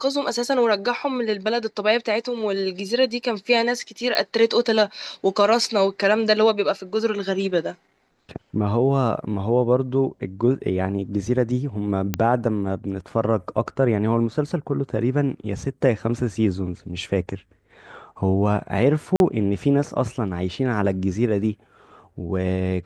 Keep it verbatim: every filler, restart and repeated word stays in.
أنقذهم أساسًا ورجّعهم للبلد الطبيعية بتاعتهم، والجزيرة دي كان فيها ناس كتير قتّلت قُتلا وقراصنة والكلام ده اللي هو بيبقى في الجزر الغريبة ده. ما هو ما هو برضو الجزء، يعني الجزيرة دي هم بعد ما بنتفرج اكتر، يعني هو المسلسل كله تقريبا يا ستة يا خمسة سيزونز مش فاكر. هو عرفوا ان في ناس اصلا عايشين على الجزيرة دي، و...